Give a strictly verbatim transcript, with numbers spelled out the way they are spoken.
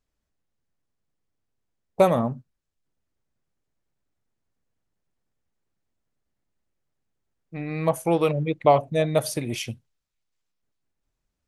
تمام. المفروض انهم يطلعوا اثنين نفس الاشي.